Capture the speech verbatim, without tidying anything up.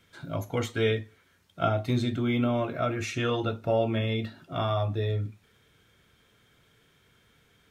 Of course, the uh, Tinsituino audio shield that Paul made, uh, the